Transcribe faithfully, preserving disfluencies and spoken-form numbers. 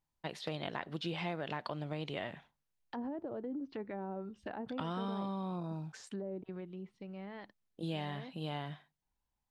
Explain it. Like, would you hear it like on the radio? I heard it on Instagram, so I think they're like Oh, slowly releasing it, you yeah, know? yeah.